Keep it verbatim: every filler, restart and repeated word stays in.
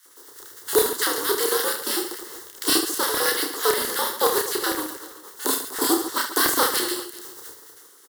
ଖୁବ୍ ଜନ୍ମଦିନର କେକ୍ ଠିକ୍ ସମୟରେ ଘରେ ନ ପହଞ୍ଚିବାରୁ ମୁଁ ଖୁବ୍ ହତାଶ ହେଲି।